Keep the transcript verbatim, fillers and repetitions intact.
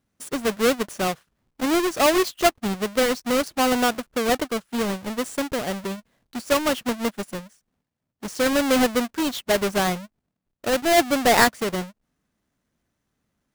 is the grave itself, and it has always struck me that there is no small amount of poetical feeling in this simple ending to so much magnificence. The sermon may have been preached by design, or it may have been by accident,